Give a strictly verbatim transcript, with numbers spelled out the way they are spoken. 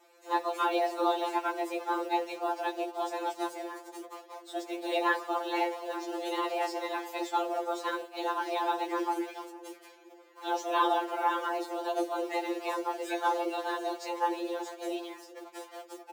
La comaria estuvo en la parte cinco veinticuatro equipos de los nacionales, sustituidas por L E D las luminarias en el acceso al grupo S A M y la variable de campo negro. Clausurado el programa Disfruta tu Puente, en el que han participado un total de ochenta niños y niñas.